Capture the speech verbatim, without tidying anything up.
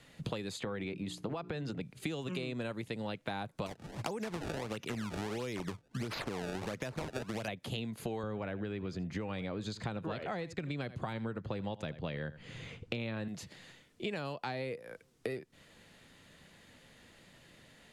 play the story to get used to the weapons and the feel of the mm. game and everything like that. But I would never say like enjoyed the story. Like that's not what I came for, what I really was enjoying. I was just kind of right. like, all right, it's going to be my primer to play multiplayer. And, you know, I... It,